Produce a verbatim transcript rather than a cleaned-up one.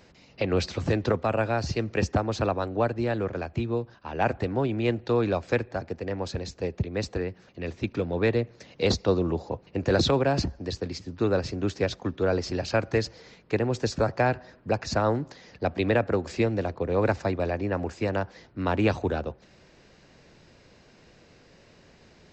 En nuestro Centro Párraga siempre estamos a la vanguardia en lo relativo al arte en movimiento y la oferta que tenemos en este trimestre en el ciclo Movere es todo un lujo. Entre las obras, desde el Instituto de las Industrias Culturales y las Artes, queremos destacar Black Sound, la primera producción de la coreógrafa y bailarina murciana María Jurado.